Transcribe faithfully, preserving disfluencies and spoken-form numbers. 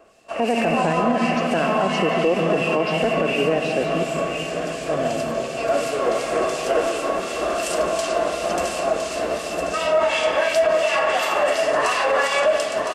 Cada campanya està al seu torn composta per diverses zones.